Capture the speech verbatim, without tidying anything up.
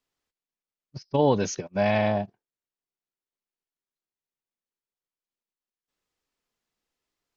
そうですよね。